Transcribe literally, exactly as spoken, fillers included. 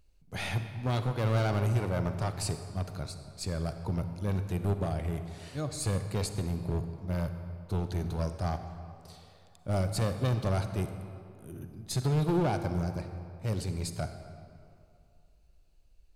Mä oon kokenut elämäni hirveämmän taksimatkan siellä, kun me lennettiin Dubaihin. Joo. Se kesti niin kuin me tultiin tuolta, se lento lähti, se tuli niin kuin yötä myöten Helsingistä